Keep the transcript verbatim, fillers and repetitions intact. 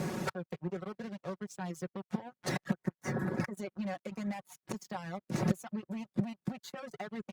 with a little bit of an oversized zipper pull, because it, you know, again, that's the style. We we we, we chose everything